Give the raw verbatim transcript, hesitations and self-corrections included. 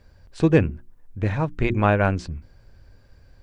So then, they have paid my ransom.